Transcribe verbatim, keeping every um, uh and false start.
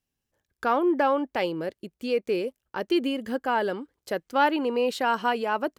countdown timer इत्येते अतिदीर्घकालं चत्वारि निमेषाः यावत्